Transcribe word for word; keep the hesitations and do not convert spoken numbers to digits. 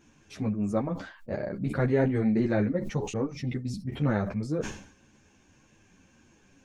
çalışmadığın zaman e, bir kariyer yönünde ilerlemek çok zor. Çünkü biz bütün hayatımızı